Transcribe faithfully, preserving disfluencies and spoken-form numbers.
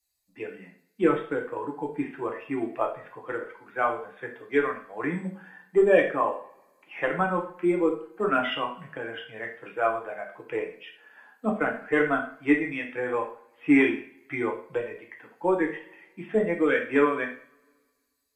objavljen. I ostaje kao rukopis u arhivu Papinsko-hrvatskog zavoda Svetog Jeronima u Rimu, gdje ga je kao Hermanov prijevod pronašao nekadašnji rektor zavoda Ratko Perić. No Franjo Herman jedini je preveo cijeli Pio Benediktov kodeks i sve njegove dijelove